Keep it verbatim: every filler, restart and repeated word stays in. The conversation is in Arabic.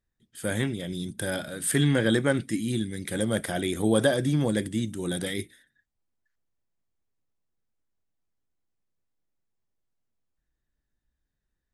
فاهم يعني انت؟ فيلم غالبا تقيل من كلامك عليه. هو ده قديم ولا جديد ولا ده ايه؟